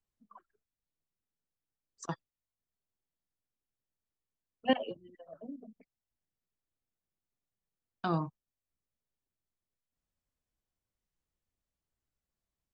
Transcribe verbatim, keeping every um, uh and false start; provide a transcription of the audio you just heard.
صح. لا. اه.